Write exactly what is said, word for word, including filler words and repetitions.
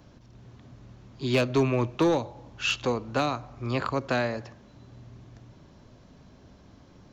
Я думаю то, что да, не хватает.